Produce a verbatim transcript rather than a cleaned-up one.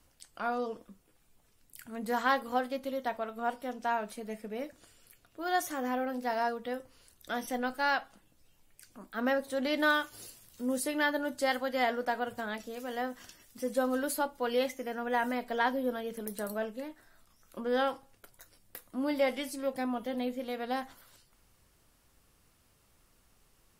जहाँ घर जाइली ताकर घर केमता अच्छे देखबे पूरा साधारण जगह गोटे सेनका आम एक्चुअली ना नृसिंहनाथ नु चार बजे आलू ताकर कहाँ के बोले से जंगलू सब पलि आसते बोले आम एकला दुई जन जाइलु जंगल के बोले मु लेडीज लोग मत नहीं थे बोले